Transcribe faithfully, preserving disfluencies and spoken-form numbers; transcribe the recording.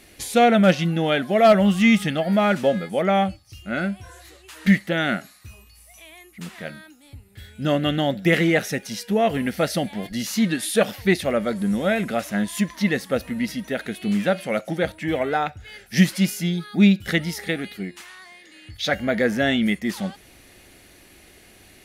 Ça, la magie de Noël. Voilà, allons-y, c'est normal. Bon, ben voilà. Hein? Putain. Je me calme. Non, non, non, derrière cette histoire, une façon pour D C de surfer sur la vague de Noël grâce à un subtil espace publicitaire customisable sur la couverture, là, juste ici. Oui, très discret le truc. Chaque magasin y mettait son